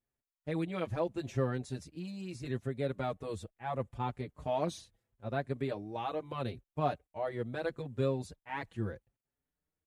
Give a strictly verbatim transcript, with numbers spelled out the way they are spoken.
Hey, when you have health insurance, it's easy to forget about those out-of-pocket costs. Now, that could be a lot of money, but are your medical bills accurate?